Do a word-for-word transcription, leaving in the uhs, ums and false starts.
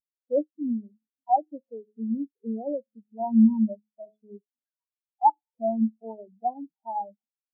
Personally, I prefer to use a relative long number such as octane or Danhai.